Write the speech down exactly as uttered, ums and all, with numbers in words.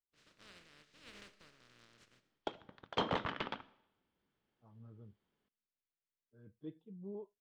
Anladım. Ee, peki bu